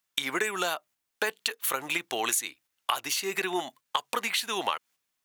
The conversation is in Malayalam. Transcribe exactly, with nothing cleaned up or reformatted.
ഇവിടെയുള്ള പെറ്റ് ഫ്രണ്ട്ലി പോളിസി അതിശയകരവും അപ്രതീക്ഷിതവുമാണ്.